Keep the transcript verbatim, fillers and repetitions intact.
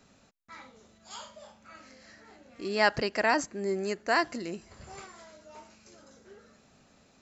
я прекрасна не так ли